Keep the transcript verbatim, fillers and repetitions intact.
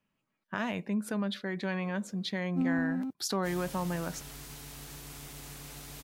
Hi, thanks so much for joining us and sharing your story with all my listeners.